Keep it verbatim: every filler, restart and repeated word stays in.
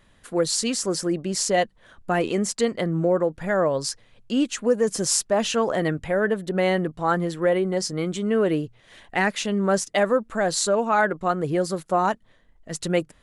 For ceaselessly beset by instant and mortal perils, each with its especial and imperative demand upon his readiness and ingenuity, action must ever press so hard upon the heels of thought as to make